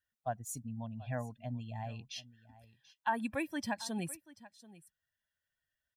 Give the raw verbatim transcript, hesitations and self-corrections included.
by the Sydney Morning Herald and The Age. Uh, you briefly touched on this